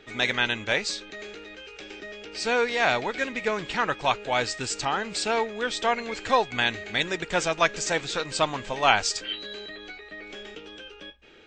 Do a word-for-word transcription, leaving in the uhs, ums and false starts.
Mega Man in base. So yeah, we're going to be going counterclockwise this time, so we're starting with Cold Man, mainly because I'd like to save a certain someone for last.